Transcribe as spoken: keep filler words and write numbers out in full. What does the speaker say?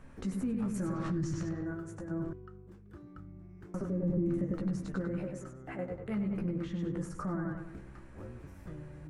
Just see yourself, Mister Taylor, still. I believe that Mister Gray has had any connection with this crime.